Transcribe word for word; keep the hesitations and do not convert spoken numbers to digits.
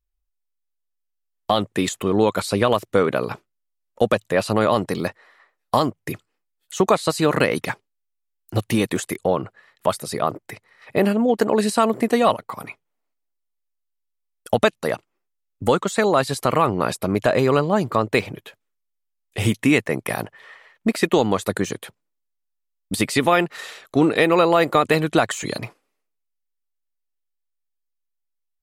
Antti istui luokassa jalat pöydällä. Opettaja sanoi Antille, Antti, sukassasi on reikä. No tietysti on, vastasi Antti. Enhän muuten olisi saanut niitä jalkaani. Opettaja, voiko sellaisesta rangaista, mitä ei ole lainkaan tehnyt? Ei tietenkään. Miksi tuommoista kysyt? Siksi vain, kun en ole lainkaan tehnyt läksyjäni.